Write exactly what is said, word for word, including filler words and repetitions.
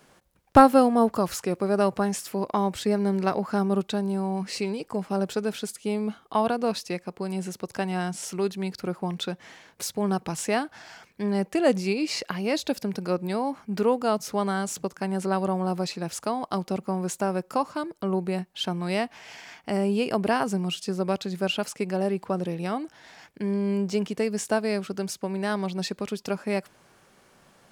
Paweł Małkowski opowiadał Państwu o przyjemnym dla ucha mruczeniu silników, ale przede wszystkim o radości, jaka płynie ze spotkania z ludźmi, których łączy wspólna pasja. Tyle dziś, a jeszcze w tym tygodniu druga odsłona spotkania z Laurą La-Wasilewską, autorką wystawy Kocham, lubię, szanuję. Jej obrazy możecie zobaczyć w warszawskiej Galerii Quadrillion. Dzięki tej wystawie, ja już o tym wspominałam, można się poczuć trochę jak